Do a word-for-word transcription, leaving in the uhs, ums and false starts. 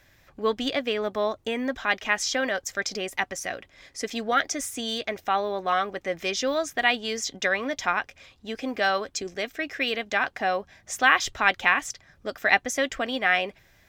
will be available in the podcast show notes for today's episode. So if you want to see and follow along with the visuals that I used during the talk, you can go to livefreecreative.co slash podcast, look for episode twenty-nine,